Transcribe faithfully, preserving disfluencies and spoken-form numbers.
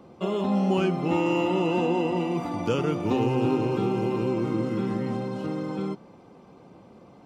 Мой Бог дорогой.